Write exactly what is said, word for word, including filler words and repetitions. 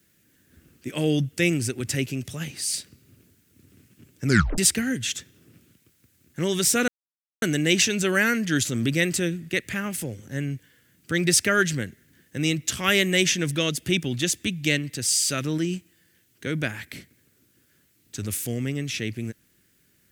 the old things that were taking place. And they're discouraged. And all of a sudden, the nations around Jerusalem began to get powerful and bring discouragement. And the entire nation of God's people just began to subtly go back to the forming and shaping